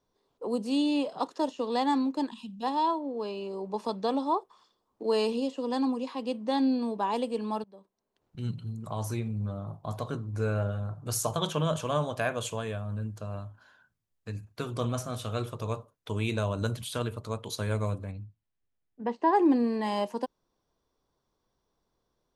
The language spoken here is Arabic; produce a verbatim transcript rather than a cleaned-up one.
ودي أكتر شغلانة ممكن أحبها و وبافضّلها، وهي شغلانة مريحة جدًا وباعالج المرضى. إمم، إمم، عظيم. أعتقد بس أعتقد شغلانة شغلانة متعبة شوية، يعني أنت تفضل مثلًا شغال فترات طويلة والّا أنتِ بتشتغلي فترات قصيرة والّا إيه؟ باشتغل من فترات